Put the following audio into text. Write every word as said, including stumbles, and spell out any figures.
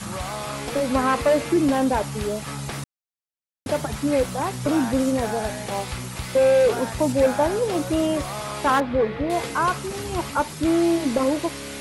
तो वहाँ पर उसकी नंद आती है, उसका पति होता है थोड़ी बुरी नजर रखता है, तो उसको बोलता नहीं है कि सास बोलती है आपने अपनी बहू को